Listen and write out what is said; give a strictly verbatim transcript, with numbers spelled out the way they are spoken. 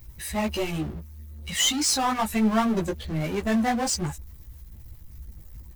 Fair game. If she saw nothing wrong with the play, then there was nothing.